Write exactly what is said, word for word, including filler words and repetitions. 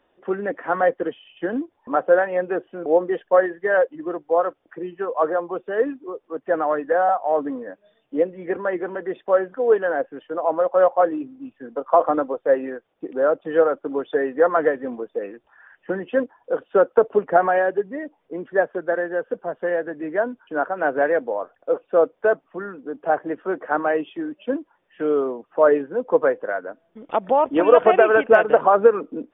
pulni kamaytirish uchun, masalan, endi siz o'n besh foizga yugurib borib kredit olgan bo'lsangiz, o'tgan oyda oldingi, endi yigirma yigirma besh foizga o'ylanasiz, shuni olmay qo'ya qolaysiz deysiz. Bir korxona bo'lsangiz, yoki tijoratchi bo'lsangiz, yoki magazin bo'lsangiz. Shuning uchun iqtisodda pul kamayadi-da, inflyatsiya darajasi pasayadi degan shunaqa nazariya bor. Iqtisodda pul taklifi kamayishi uchun shu foizni ko'paytiradi. Yevropa davlatlarida hozir